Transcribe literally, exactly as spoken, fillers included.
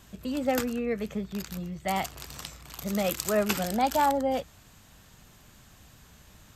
these every year because you can use that to make whatever you're going to make out of it.